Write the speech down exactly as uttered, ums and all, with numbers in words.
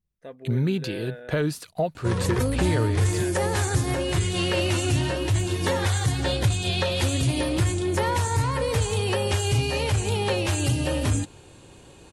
Immediate post-operative period.